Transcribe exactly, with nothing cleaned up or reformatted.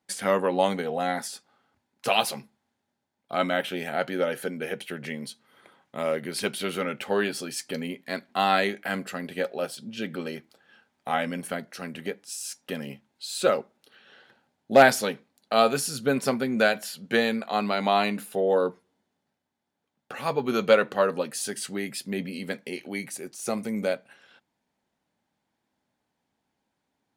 however long they last. It's awesome. I'm actually happy that I fit into hipster jeans. Because uh, hipsters are notoriously skinny, and I am trying to get less jiggly. I'm, in fact, trying to get skinny. So, lastly, uh, this has been something that's been on my mind for probably the better part of like six weeks, maybe even eight weeks. It's something that